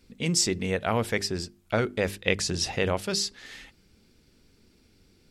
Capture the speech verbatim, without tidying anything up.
in Sydney at O F X's, O F X's head office.